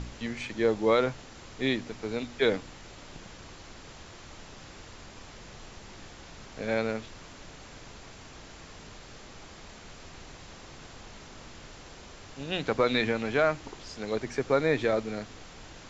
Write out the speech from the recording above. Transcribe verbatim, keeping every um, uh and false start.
Eu cheguei agora. Ei, tá fazendo o quê? É, né? Hum, tá planejando já? Esse negócio tem que ser planejado, né?